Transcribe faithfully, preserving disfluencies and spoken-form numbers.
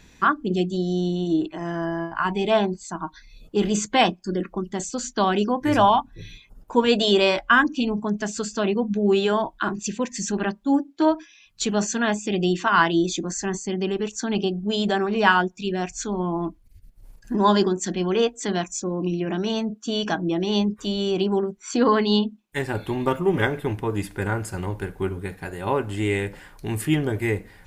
quindi di eh, aderenza e rispetto del contesto storico, però, Esatto. come dire, anche in un contesto storico buio, anzi forse soprattutto, ci possono essere dei fari, ci possono essere delle persone che guidano gli altri verso nuove consapevolezze, verso miglioramenti, cambiamenti, rivoluzioni. Esatto, un barlume e anche un po' di speranza, no, per quello che accade oggi. È un film che